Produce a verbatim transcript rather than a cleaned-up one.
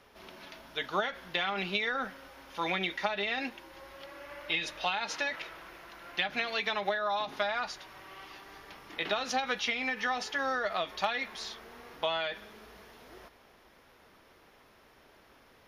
The grip down here for when you cut in is plastic. Definitely going to wear off fast. It does have a chain adjuster of types, but